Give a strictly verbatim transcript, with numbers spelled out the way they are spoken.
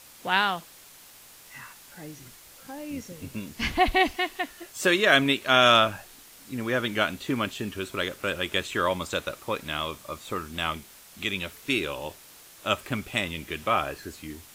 Wow. Yeah, crazy. Crazy. So, yeah, I mean, uh, you know, we haven't gotten too much into this, but I, got, but I guess you're almost at that point now of, of sort of now getting a feel of companion goodbyes, because you